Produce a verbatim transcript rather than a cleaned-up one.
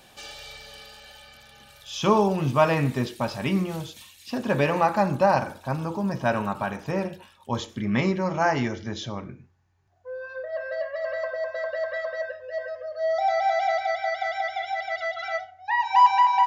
Só uns valentes pasariños se atreveron a cantar cando comezaron a aparecer os primeiros raios de sol.